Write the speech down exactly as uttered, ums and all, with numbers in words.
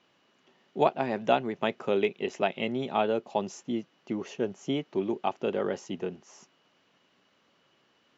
what I have done with my colleagues is like any other constituency to look after the residents